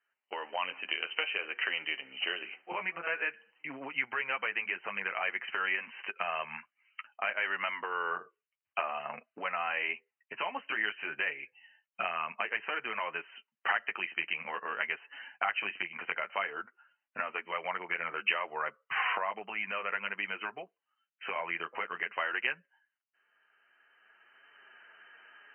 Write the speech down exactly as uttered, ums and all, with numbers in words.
or wanted to do, especially as a Korean dude in New Jersey. Well, I mean, but that, that you, what you bring up, I think, is something that I've experienced. Um, I, I remember uh, when I, it's almost three years to the day, um, I, I started doing all this, practically speaking, or, or I guess actually speaking, because I got fired. And I was like, do I want to go get another job where I probably know that I'm going to be miserable? So I'll either quit or get fired again.